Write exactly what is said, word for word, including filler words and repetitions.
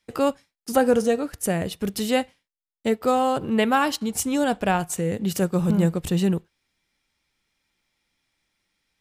jako to tak hrozně jako chceš, protože jako nemáš nic jiného na práci, když to jako hodně hmm. jako přeženu.